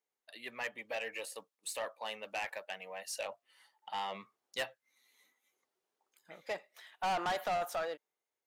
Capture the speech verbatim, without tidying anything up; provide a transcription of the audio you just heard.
it might be better just to start playing the backup anyway. So, um, yeah. Okay. Uh, my thoughts are that